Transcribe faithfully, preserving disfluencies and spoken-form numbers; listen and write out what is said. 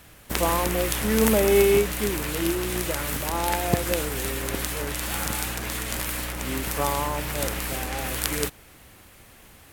Promise you made to me down by the riverside. You promised that you'd